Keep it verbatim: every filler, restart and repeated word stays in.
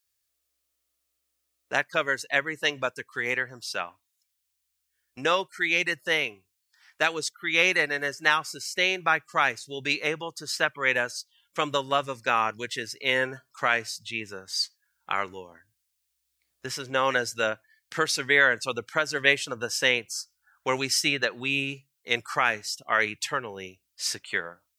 That covers everything but the Creator himself. No created thing that was created and is now sustained by Christ will be able to separate us from the love of God, which is in Christ Jesus, our Lord. This is known as the perseverance or the preservation of the saints, where we see that we in Christ are eternally secure.